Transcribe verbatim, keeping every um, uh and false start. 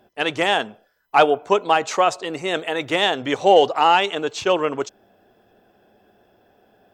And again, I will put my trust in him. And again, behold, I and the children which